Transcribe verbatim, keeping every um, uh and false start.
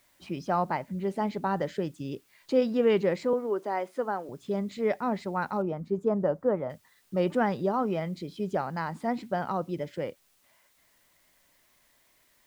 取消 百分之三十八 的税级，这意味着收入在四万五千至二十万澳元之间的个人，每赚一澳元只需缴纳三十分澳币的税。